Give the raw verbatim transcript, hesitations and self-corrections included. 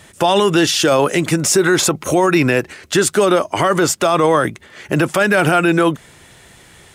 follow this show and consider supporting it. Just go to harvest dot org. And to find out how to know